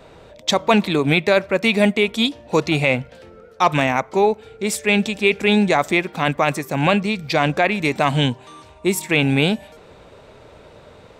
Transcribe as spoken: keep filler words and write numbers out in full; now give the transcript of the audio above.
छप्पन किलोमीटर प्रति घंटे की होती है। अब मैं आपको इस ट्रेन की केटरिंग या फिर खान पान से संबंधित जानकारी देता हूँ। इस ट्रेन में